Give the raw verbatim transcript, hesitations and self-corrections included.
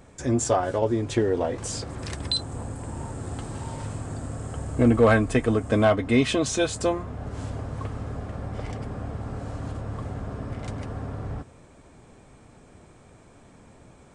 inside, all the interior lights. I'm going to go ahead and take a look at the navigation system.